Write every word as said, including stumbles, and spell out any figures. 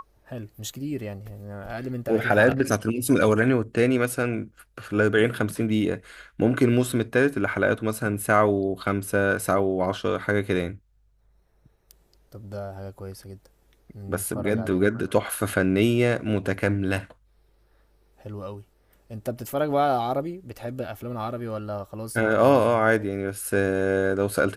حلو، مش كتير يعني, يعني اقل من تلاتين والحلقات حلقة. بتاعت الموسم الاولاني والتاني مثلا في ال أربعين خمسين دقيقة. ممكن الموسم التالت اللي حلقاته مثلا ساعة وخمسة، ساعة وعشرة، حاجة كده يعني. طب ده حاجة كويسة جدا بس نتفرج بجد عليه. بجد تحفة فنية متكاملة. حلو قوي. انت بتتفرج بقى عربي؟ بتحب الافلام العربي ولا خلاص اه انت؟ اه آه، عادي يعني، بس آه لو سألتني